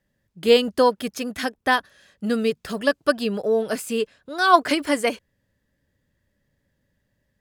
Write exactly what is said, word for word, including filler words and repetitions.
ꯒꯦꯡꯇꯣꯛꯀꯤ ꯆꯤꯡꯊꯛꯇ ꯅꯨꯃꯤꯠ ꯊꯣꯛꯂꯛꯄꯒꯤ ꯃꯑꯣꯡ ꯑꯁꯤ ꯉꯥꯎꯈꯩ ꯐꯖꯩ꯫